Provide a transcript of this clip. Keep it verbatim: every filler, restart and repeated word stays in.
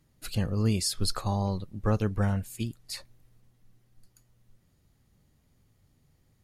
significant release was called Brother Brown Feet.